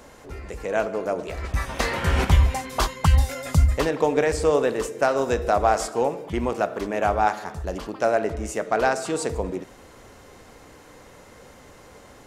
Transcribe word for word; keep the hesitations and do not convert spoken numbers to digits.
de Gerardo Gaudiano. En el Congreso del Estado de Tabasco vimos la primera baja. La diputada Leticia Palacio se convirtió